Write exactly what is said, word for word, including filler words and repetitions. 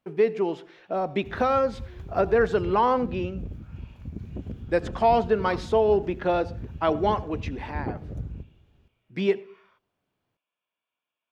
individuals uh, because uh, there's a longing that's caused in my soul because I want what you have. Be it